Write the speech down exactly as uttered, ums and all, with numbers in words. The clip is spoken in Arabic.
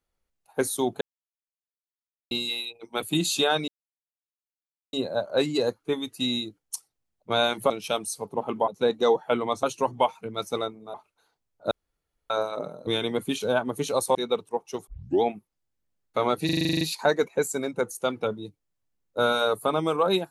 تحسه ك- مفيش يعني اي اكتيفيتي. ما ينفعش شمس فتروح البحر تلاقي الجو حلو، مثلا تروح بحر مثلا. يعني مفيش مفيش اثار تقدر تروح تشوفهم، فما فيش حاجه تحس ان انت تستمتع بيها. آه، فانا من رايي